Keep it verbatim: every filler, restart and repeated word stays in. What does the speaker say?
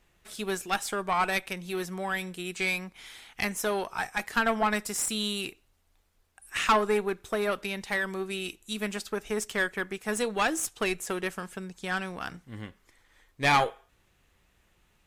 He was less robotic and he was more engaging. And so I, I kind of wanted to see how they would play out the entire movie, even just with his character, because it was played so different from the Keanu one. Mm-hmm. Now,